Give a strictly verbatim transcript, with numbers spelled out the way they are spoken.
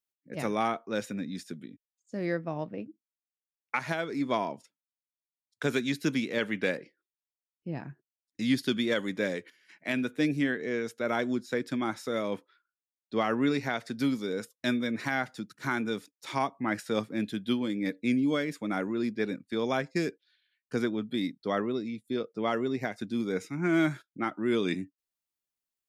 It's yeah. a lot less than it used to be. So you're evolving. I have evolved because it used to be every day. Yeah. It used to be every day. And the thing here is that I would say to myself, do I really have to do this? And then have to kind of talk myself into doing it anyways when I really didn't feel like it. Because it would be, do I really feel, do I really have to do this? Uh, not really.